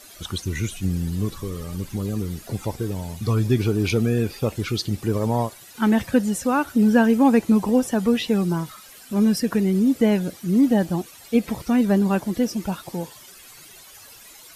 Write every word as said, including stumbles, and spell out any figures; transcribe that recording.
parce que c'était juste une autre, un autre moyen de me conforter dans, dans l'idée que j'allais jamais faire quelque chose qui me plaît vraiment. Un mercredi soir, nous arrivons avec nos gros sabots chez Omar. On ne se connaît ni d'Ève ni d'Adam, et pourtant il va nous raconter son parcours.